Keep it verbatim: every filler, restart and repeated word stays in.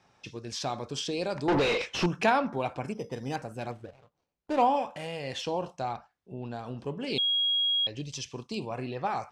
tipo del sabato sera, dove sul campo la partita è terminata zero a zero, però è sorta una- un problema. Il giudice sportivo ha rilevato